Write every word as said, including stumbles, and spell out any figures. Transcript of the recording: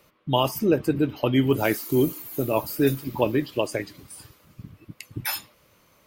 Marcel attended Hollywood High School and Occidental College, Los Angeles.